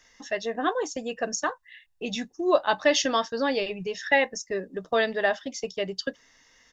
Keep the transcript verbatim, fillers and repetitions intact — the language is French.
en fait. J'ai vraiment essayé comme ça. Et du coup, après, chemin faisant, il y a eu des frais parce que le problème de l'Afrique, c'est qu'il y a des trucs